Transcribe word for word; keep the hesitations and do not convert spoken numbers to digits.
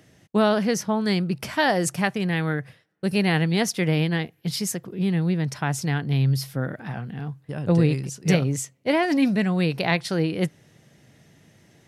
Well, his whole name, because Kathy and I were looking at him yesterday, and I and she's like, you know, we've been tossing out names for, I don't know, yeah, a days, week, yeah. days. It hasn't even been a week, actually. It,